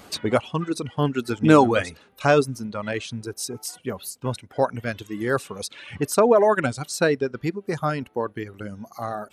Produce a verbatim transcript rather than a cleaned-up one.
We got hundreds and hundreds of new no members, way. thousands in donations. It's it's you know it's the most important event of the year for us. It's so well organised. I have to say that the people behind Board B of Bloom are